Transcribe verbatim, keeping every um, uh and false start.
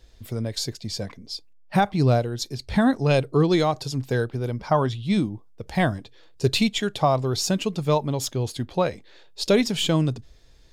for the next sixty seconds. Happy Ladders is parent-led early autism therapy that empowers you, the parent, to teach your toddler essential developmental skills through play. Studies have shown that the